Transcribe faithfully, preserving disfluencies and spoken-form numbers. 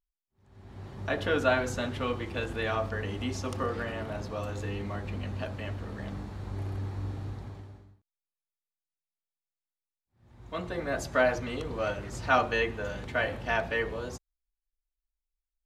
I chose Iowa Central because they offered a diesel program as well as a marching and pep band program. One thing that surprised me was how big the Triton Cafe was.